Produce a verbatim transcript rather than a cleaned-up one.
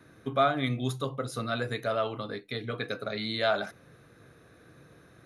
Agrupaban en gustos personales de cada uno, de qué es lo que te atraía a la...